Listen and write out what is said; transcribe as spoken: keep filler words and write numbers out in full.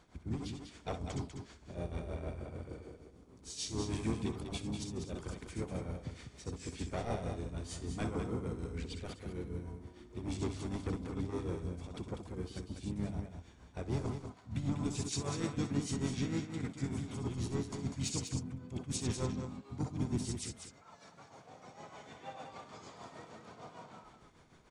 public, alors tout, euh, si on est des grands ministres de la préfecture, euh, ça ne suffit pas, euh, c'est malheureux. Euh, J'espère que les médias électroniques à Montpellier euh, fera tout pour que ça continue à, à vivre. Bilan de cette soirée, deux blessés légers, quelques vitres brisées, une puissance pour tous ces hommes, beaucoup de déceptions.